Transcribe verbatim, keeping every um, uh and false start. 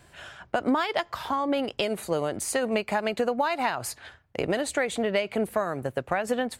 But might a calming influence soon be coming to the White House? The administration today confirmed that the president's